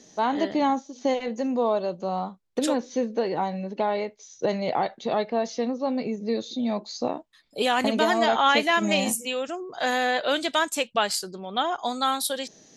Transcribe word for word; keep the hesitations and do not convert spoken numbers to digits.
Ben de E, Prens'i sevdim bu arada. Değil mi? çok Siz de yani gayet hani ar- arkadaşlarınızla mı izliyorsun yoksa Yani hani genel ben de olarak tek ailemle mi? izliyorum. Ee, önce ben tek başladım ona. Ondan sonra